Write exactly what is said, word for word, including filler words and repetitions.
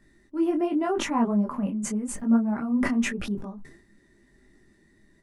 We have made no traveling acquaintances among our own country people.